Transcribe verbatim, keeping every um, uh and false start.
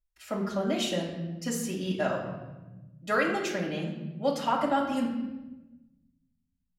From clinician to C E O. During the training, we'll talk about the